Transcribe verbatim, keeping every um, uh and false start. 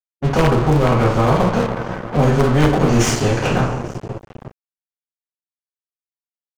Les temps de pouvoir de vente ont évolué au cours des siècles.